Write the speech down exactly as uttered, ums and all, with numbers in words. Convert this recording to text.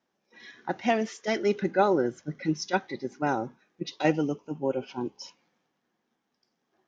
A pair of stately pergolas were constructed as well, which overlook the waterfront.